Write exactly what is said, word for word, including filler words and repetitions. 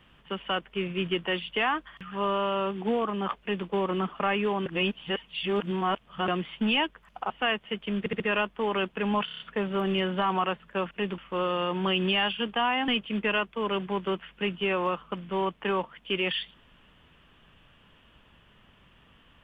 осадки в виде дождя. В горных, предгорных районах идет снег. Касается температуры в приморской зоне заморозков мы не ожидаем. И температуры будут в пределах до трёх-шести